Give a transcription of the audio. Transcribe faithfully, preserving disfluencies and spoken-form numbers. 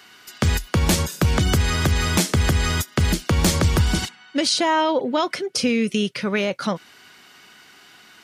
Michelle, welcome to the Career Conference.